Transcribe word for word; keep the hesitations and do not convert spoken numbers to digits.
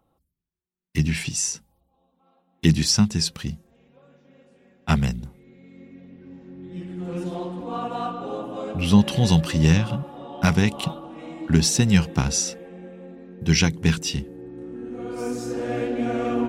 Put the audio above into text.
et du Fils, et du Saint-Esprit. Amen. Nous entrons en prière avec « Le Seigneur passe » de Jacques Berthier. Le Seigneur